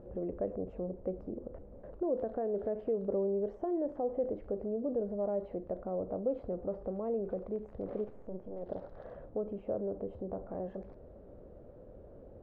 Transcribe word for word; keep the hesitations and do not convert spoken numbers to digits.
привлекательнее, чем вот такие вот. Ну, вот такая микрофибра универсальная салфеточка, это не буду разворачивать, такая вот обычная, просто маленькая, тридцать на тридцать сантиметров. Вот еще одна точно такая же.